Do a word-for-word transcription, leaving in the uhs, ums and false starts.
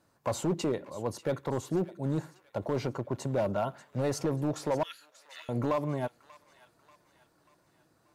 По сути, вот спектр услуг у них такой же, как у тебя, да? Но если в двух словах главные